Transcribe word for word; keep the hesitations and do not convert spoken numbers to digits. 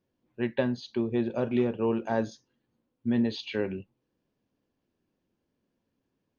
returns to his earlier role as minstrel.